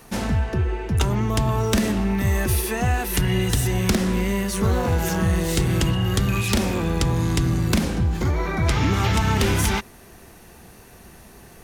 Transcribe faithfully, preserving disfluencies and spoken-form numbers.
I'm all in if everything is right.